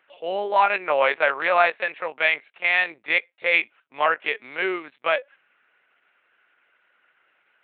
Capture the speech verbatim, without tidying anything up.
whole lot of noise. I realize central banks can dictate market moves, but